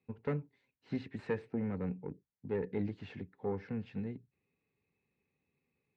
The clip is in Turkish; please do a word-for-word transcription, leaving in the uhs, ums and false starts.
Muhtan hiçbir ses duymadan o- ve elli kişilik koğuşun içinde